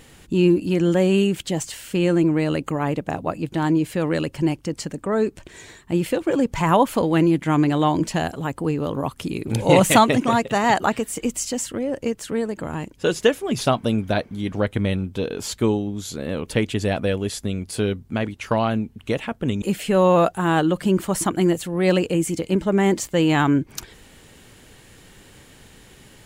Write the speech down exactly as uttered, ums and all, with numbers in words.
You you leave just feeling really great about what you've done. You feel really connected to the group. Uh, you feel really powerful when you're drumming along to like "We Will Rock You" or something like that. Like it's it's just real. It's really great. So it's definitely something that you'd recommend uh, schools or teachers out there listening to maybe try and get happening. If you're uh, looking for something that's really easy to implement, the um,